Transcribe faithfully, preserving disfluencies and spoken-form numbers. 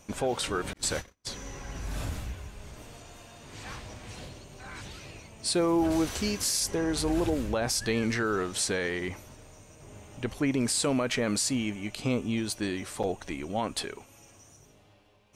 folks for a few seconds. So with Keats, there's a little less danger of, say, depleting so much M C that you can't use the folk that you want to.